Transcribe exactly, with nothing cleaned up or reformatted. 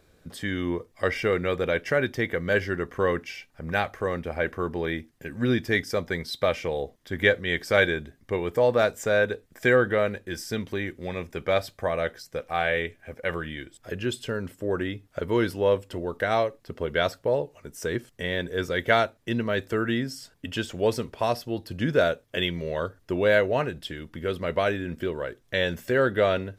to our show know that I try to take a measured approach. I'm not prone to hyperbole. It really takes something special to get me excited. But with all that said, Theragun is simply one of the best products that I have ever used. I just turned forty. I've always loved to work out, to play basketball when it's safe. And as I got into my thirties, it just wasn't possible to do that anymore the way I wanted to because my body didn't feel right. And Theragun